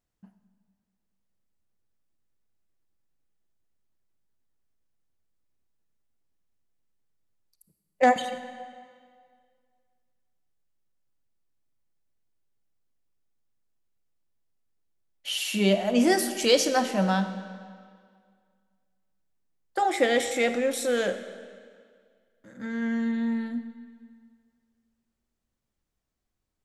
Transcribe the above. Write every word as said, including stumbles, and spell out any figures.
确实，学，你是学习的学吗？洞穴的穴不就是嗯